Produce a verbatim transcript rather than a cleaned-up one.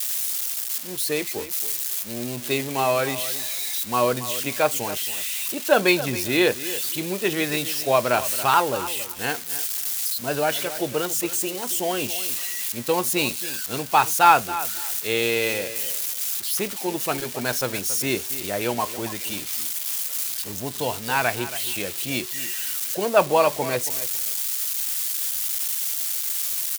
Não sei, pô. Não teve maiores, maiores explicações. E também dizer que muitas vezes a gente cobra falas, né? Mas eu acho que a cobrança tem que ser em ações. Então, assim, ano passado, é, sempre quando o Flamengo começa a vencer, e aí é uma coisa que eu vou tornar a repetir aqui, quando a bola começa...